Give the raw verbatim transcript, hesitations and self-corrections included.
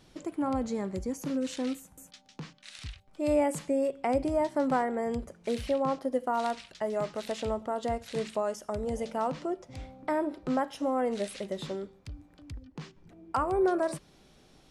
Technology and Video Solutions, E S P A D F environment if you want to develop uh, your professional projects with voice or music output, and much more in this edition. Our members